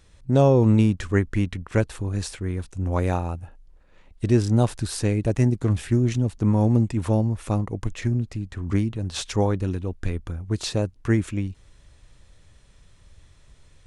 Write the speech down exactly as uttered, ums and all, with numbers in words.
No need to repeat the dreadful history of the Noyade. It is enough to say that in the confusion of the moment Yvonne found opportunity to read and destroy the little paper, which said briefly,